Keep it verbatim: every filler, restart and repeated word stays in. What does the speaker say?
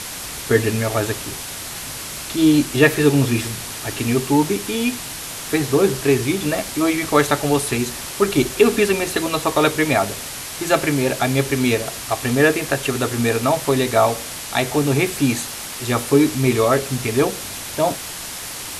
perdendo minha voz aqui, que já fiz alguns vídeos aqui no YouTube e fez dois ou três vídeos, né? E hoje eu vou estar com vocês porque eu fiz a minha segunda sacola premiada. Fiz a primeira, a minha primeira, a primeira tentativa da primeira não foi legal. Aí quando eu refiz, já foi melhor, entendeu? Então,